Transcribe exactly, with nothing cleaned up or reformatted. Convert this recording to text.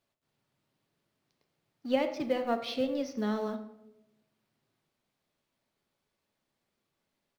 Я тебя вообще не знала.